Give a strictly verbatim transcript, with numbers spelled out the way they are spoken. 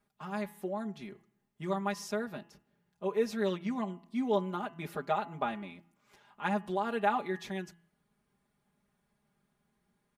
I formed you. You are my servant. O Israel, you will, you will not be forgotten by me. I have blotted out your trans